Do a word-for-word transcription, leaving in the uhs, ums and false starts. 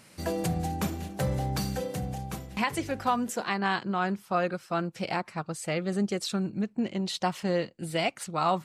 Herzlich willkommen zu einer neuen Folge von P R Karussell. Wir sind jetzt schon mitten in Staffel sechs. Wow,